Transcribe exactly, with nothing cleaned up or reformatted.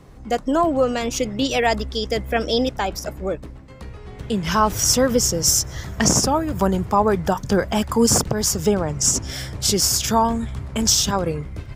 that no woman should be eradicated from any types of work. In health services, a story of an empowered doctor echoes perseverance. She's strong and shouting,